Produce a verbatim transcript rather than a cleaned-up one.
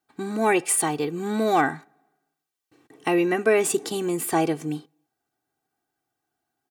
more excited, more. I remember as he came inside of me.